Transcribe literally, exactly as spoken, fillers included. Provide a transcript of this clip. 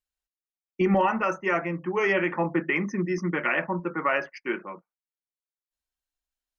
Ich meine, dass die Agentur ihre Kompetenz in diesem Bereich unter Beweis gestellt hat.